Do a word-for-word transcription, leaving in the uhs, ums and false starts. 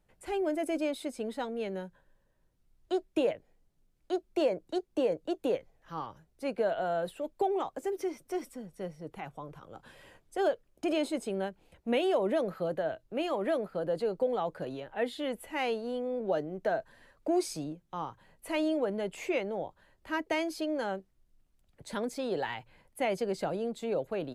蔡英文在这件事情上面呢，一点一点一点一点哈，这个呃说功劳，这这这这这是太荒唐了。这个这件事情呢，没有任何的没有任何的这个功劳可言，而是蔡英文的姑息啊，蔡英文的怯懦，他担心呢，长期以来在这个小英之友会里